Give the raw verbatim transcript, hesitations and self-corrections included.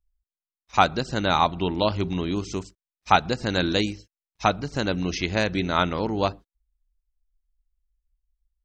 حدثنا عبد الله بن يوسف حدثنا الليث حدثنا ابن شهاب عن عروة